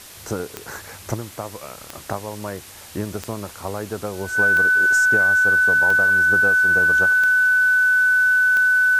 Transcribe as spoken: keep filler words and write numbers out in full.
тыным таба алмай, енді соны қалайда да осылай бір іске асырып, балдарымызды да сондай бір жақ